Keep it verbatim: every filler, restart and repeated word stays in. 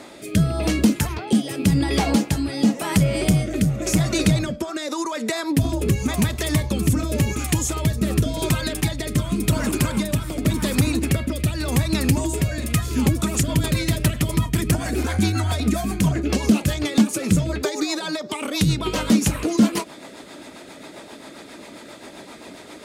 Y la gana la matamos en la pared. Si el D J no pone duro el dembow, métele con flow. Tú sabes de todo, dale, pierde el control. Nos llevamos veinte mil para explotarlos en el mall. Un crossover y de tres como Chris Paul. Aquí no hay Yonkol, póntate en el ascensor, baby, dale para arriba.